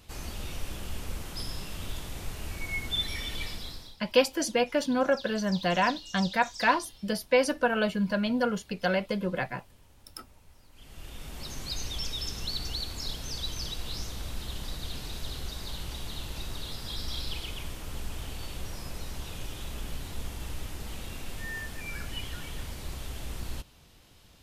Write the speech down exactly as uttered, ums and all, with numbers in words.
Aquestes beques no representaran, en cap cas, despesa per a l'Ajuntament de l'Hospitalet de Llobregat.